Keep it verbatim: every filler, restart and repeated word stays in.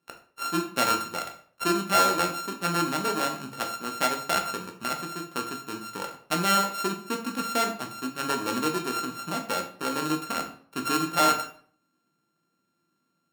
Please better today. Freedom Tower ranks September number one in customer satisfaction with mattresses purchased in store. And now, save fifty percent on Sleep Number limited edition smart beds for a limited time. To Freedom Tower